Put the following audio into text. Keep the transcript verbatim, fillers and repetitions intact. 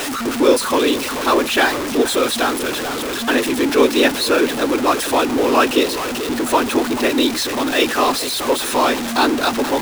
Will's colleague, Howard Chang, also of Stanford. And if you've enjoyed the episode and would like to find more like it, you can find Talking Techniques on Acast, Spotify and Apple Podcasts.